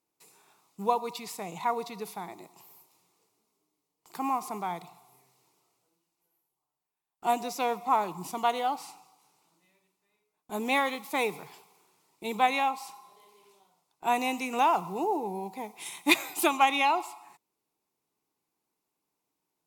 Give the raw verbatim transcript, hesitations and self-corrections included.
what would you say? How would you define it? Come on, somebody. Undeserved pardon. Somebody else? Unmerited favor. Anybody else? Unending love. Ooh, okay. Somebody else?